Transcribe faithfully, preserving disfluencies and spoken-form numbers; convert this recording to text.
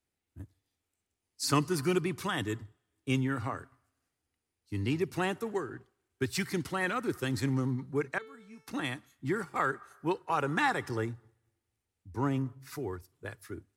Right? Something's going to be planted in your heart. You need to plant the word, but you can plant other things, and when whatever you plant, your heart will automatically bring forth that fruit.